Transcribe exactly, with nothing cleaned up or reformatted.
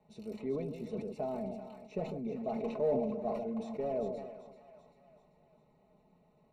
of a few inches at a time, checking it back at home on the bathroom scales.